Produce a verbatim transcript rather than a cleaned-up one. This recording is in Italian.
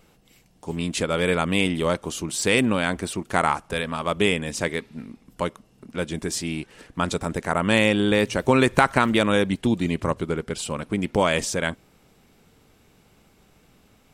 cominci ad avere la meglio, ecco, sul senno e anche sul carattere, ma va bene, sai che poi la gente si mangia tante caramelle, cioè con l'età cambiano le abitudini proprio delle persone, quindi può essere anche